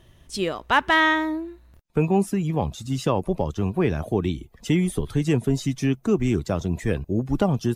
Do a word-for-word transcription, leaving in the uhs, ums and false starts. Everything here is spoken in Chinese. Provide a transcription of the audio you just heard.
九八八。本公司以往之绩效不保证未来获利，且与所推荐分析之个别有价证券无不当之